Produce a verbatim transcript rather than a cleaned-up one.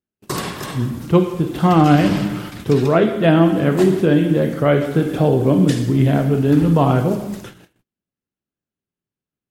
He took the time to write down everything that Christ had told them, and we have it in the Bible.